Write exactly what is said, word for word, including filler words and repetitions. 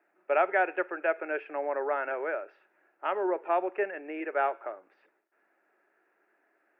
But I've got a different definition on what a rhino is. I'm a Republican in need of outcomes.